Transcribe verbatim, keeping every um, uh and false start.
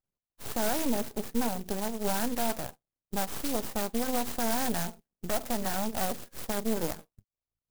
Soranus is known to have one daughter, Marcia Servilia Sorana, better known as Servilia.